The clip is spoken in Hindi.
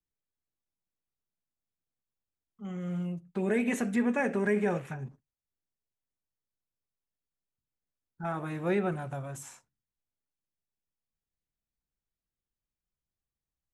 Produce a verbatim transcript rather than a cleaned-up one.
हम्म, तोरई की सब्जी पता है तोरई क्या होता है? हाँ भाई वही बना था बस।